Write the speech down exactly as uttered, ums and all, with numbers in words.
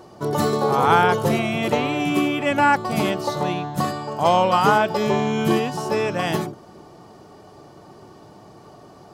I can't eat and I can't sleep. All I do is sit and